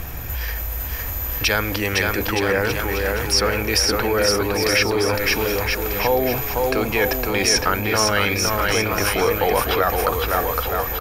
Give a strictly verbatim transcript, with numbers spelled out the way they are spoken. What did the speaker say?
Jam gaming tutorial. So in this tutorial we're going to show you how to get this annoying twenty-four hour clock.